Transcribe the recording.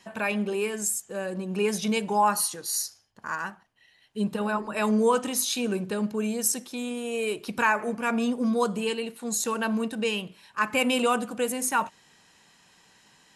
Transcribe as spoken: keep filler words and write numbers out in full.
para inglês, uh, inglês de negócios, tá? Então é um, é um outro estilo. Então por isso que, que para para mim o modelo ele funciona muito bem, até melhor do que o presencial.